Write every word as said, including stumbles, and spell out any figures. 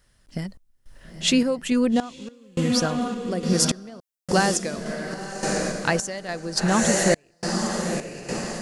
She hoped you would not ruin yourself like Mister Miller of Glasgow. I said I was not afraid.